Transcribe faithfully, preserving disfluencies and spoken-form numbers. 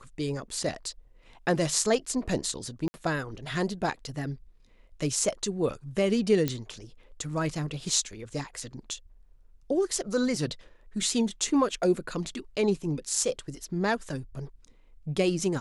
of being upset, and their slates and pencils had been found and handed back to them, they set to work very diligently to write out a history of the accident. All except the lizard, who seemed too much overcome to do anything but sit with its mouth open, gazing up